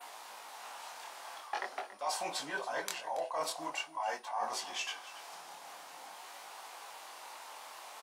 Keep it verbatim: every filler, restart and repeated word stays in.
Das funktioniert eigentlich auch ganz gut bei Tageslicht.